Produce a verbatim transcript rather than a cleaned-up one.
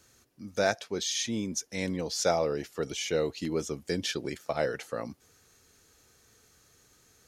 That was Sheen's annual salary for the show he was eventually fired from.